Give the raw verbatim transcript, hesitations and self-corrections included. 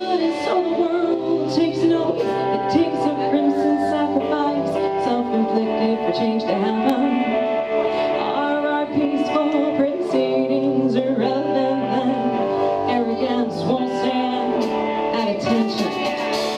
So the world takes note. It takes a crimson sacrifice, self-inflicted for change to happen. Are our peaceful proceedings irrelevant then? Arrogance won't stand at attention.